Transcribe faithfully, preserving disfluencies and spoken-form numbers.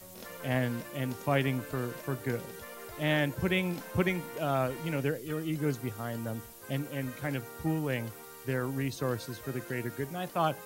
and and fighting for, for good, and putting putting uh, you know their, their egos behind them, and, and kind of pooling their resources for the greater good. And I thought,